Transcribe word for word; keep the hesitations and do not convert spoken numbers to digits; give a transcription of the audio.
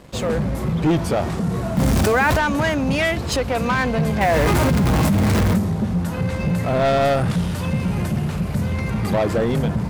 Sure. Pizza. Dhurata më e mirë që ke marrë ndonjëherë. Uh, Vajza ime.